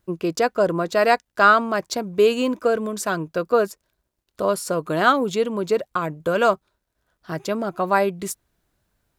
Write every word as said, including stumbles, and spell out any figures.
बँकेच्या कर्मचाऱ्याक काम मात्शें बेगीन कर म्हूण सांगतकच तो सगळ्यां हुजीर म्हजेर आड्डलो हाचें म्हाका वायट दिसता.